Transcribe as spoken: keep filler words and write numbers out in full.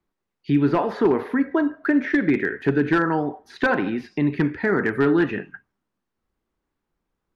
He was also a frequent contributor to the journal "Studies in Comparative Religion".